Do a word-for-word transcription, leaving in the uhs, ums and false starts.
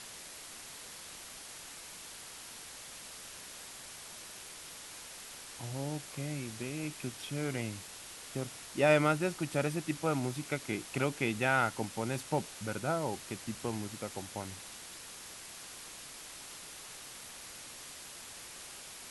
Ok, ve, qué chévere. Chévere. Y además de escuchar ese tipo de música que creo que ella compone es pop, ¿verdad? ¿O qué tipo de música compone?